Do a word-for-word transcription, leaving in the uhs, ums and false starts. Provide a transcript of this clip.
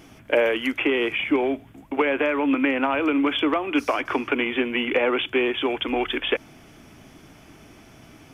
uh, U K show where they're on the main aisle and we're surrounded by companies in the aerospace, automotive sector.